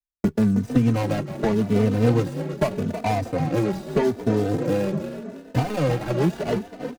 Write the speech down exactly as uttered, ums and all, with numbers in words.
and singing all that before the game, and it was fucking awesome. It was so cool, and I don't know, I wish I,